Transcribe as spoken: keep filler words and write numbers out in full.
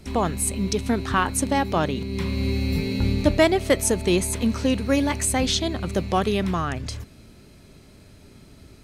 response in different parts of our body. The benefits of this include relaxation of the body and mind,